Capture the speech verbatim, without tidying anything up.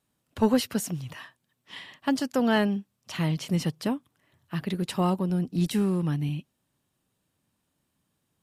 보고 싶었습니다. 한 주 동안 잘 지내셨죠? 아, 그리고 저하고는 이 주 만에